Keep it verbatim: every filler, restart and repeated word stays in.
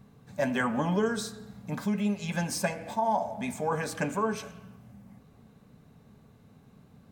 and their rulers, including even Saint Paul before his conversion.